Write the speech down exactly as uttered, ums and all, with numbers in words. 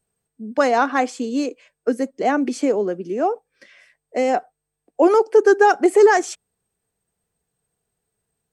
bayağı her şeyi özetleyen bir şey olabiliyor. E, o noktada da mesela